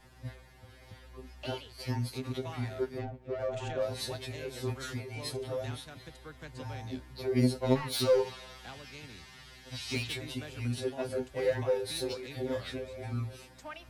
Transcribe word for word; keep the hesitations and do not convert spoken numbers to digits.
eighty-six eighty-five. Michelle, what A is very close to downtown Pittsburgh, Pennsylvania? There is also Allegheny. A feature to use it as a pair, so you can actually move